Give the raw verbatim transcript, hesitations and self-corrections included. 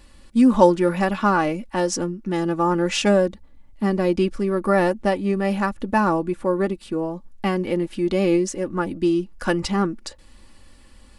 You hold your head high, as a man of honor should, and I deeply regret that you may have to bow before ridicule, and in a few days it might be contempt.